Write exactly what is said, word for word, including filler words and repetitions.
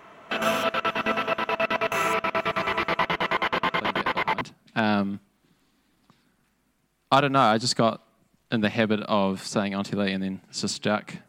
Um, I don't know, I just got in the habit of saying Auntie Lee and then it's just stuck.